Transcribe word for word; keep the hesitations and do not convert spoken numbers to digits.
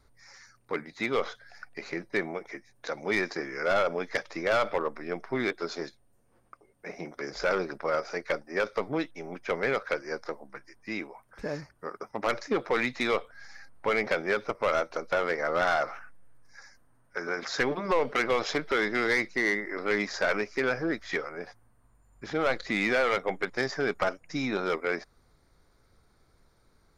políticos es gente muy, que está muy deteriorada, muy castigada por la opinión pública, entonces es impensable que puedan ser candidatos muy y mucho menos candidatos competitivos. Claro. Los partidos políticos ponen candidatos para tratar de ganar. El, el segundo preconcepto que creo que hay que revisar es que las elecciones es una actividad, una competencia de partidos, de organizaciones.